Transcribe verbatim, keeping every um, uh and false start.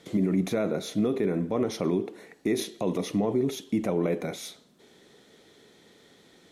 minoritzades no tenen bona salut és el dels mòbils i tauletes.